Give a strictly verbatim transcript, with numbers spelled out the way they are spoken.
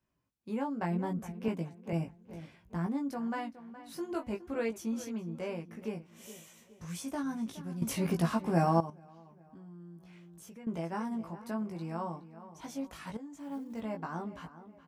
이런 말만 듣게 될 때 나는 정말 순도 백 퍼센트의 진심인데 그게 무시당하는 기분이 들기도 하고요. 음, 지금 내가 하는 걱정들이요. 사실 다른 사람들의 마음 받